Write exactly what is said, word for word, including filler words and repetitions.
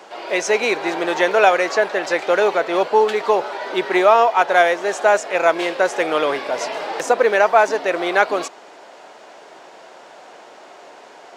es seguir disminuyendo la brecha entre el sector educativo público y privado a través de estas herramientas tecnológicas. Esta primera fase termina con